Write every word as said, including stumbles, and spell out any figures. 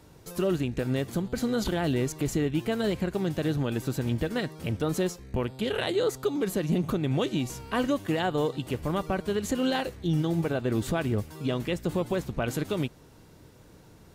Los trolls de internet son personas reales que se dedican a dejar comentarios molestos en internet. Entonces, ¿por qué rayos conversarían con emojis? Algo creado y que forma parte del celular y no un verdadero usuario. Y aunque esto fue puesto para ser cómico,